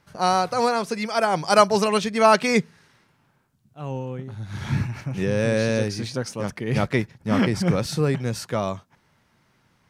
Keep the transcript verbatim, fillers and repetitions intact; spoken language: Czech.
A tamhle nám sedím Adam. Adam, pozdrav naše diváky. Ahoj. Ježiš, jsi tak sladký. Nějaký, nějaký skleslej dneska.